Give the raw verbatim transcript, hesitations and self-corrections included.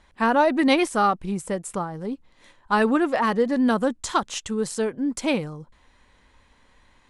"Had I been Aesop," he said slyly, "I would have added another touch to a certain tale."